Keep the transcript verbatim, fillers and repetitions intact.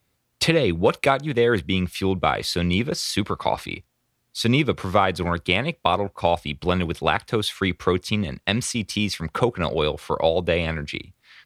Today, What Got You There is being fueled by Soneva Super Coffee. Soneva provides an organic bottled coffee blended with lactose-free protein and M C Ts from coconut oil for all-day energy.